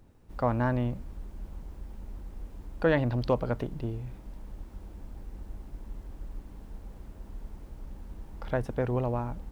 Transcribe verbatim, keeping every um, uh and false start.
ก่อนหน้านี้ก็ยังเห็นทำตัวปกติดีใครจะไปรู้ล่ะว่า